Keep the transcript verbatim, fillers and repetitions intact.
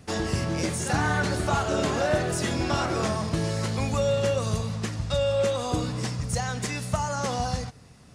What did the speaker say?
It's time to follow her tomorrow.